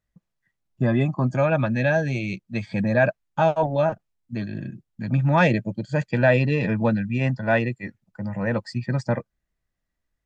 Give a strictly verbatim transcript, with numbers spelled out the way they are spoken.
que había encontrado la manera de, de generar agua del, del mismo aire, porque tú sabes que el aire, el- bueno, el viento, el aire que, que nos rodea, el oxígeno, está,